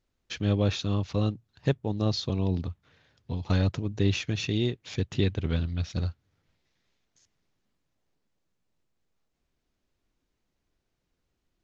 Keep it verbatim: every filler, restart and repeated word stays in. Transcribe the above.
Konuşmaya başlamam falan hep ondan sonra oldu. O hayatımın değişme şeyi Fethiye'dir benim mesela.